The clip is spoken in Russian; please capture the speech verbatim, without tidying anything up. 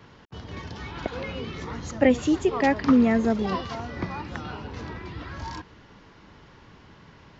Спросите, как меня зовут.